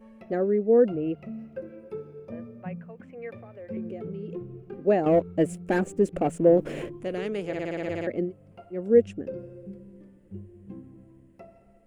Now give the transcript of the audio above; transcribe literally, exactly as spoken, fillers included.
Now reward me by coaxing your father to get me well as fast as possible, that I may have in of Richmond.